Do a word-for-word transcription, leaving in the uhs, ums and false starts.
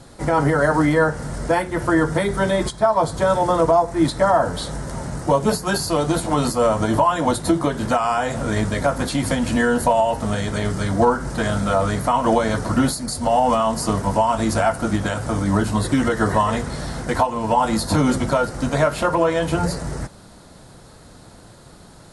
Come here every year. Thank you for your patronage. Tell us, gentlemen, about these cars. Well, this this uh, this was uh, the Vani was too good to die. They they got the chief engineer involved, and they they, they worked and uh, they found a way of producing small amounts of Avantis after the death of the original Studebaker Vani. They called them Avantis twos because did they have Chevrolet engines?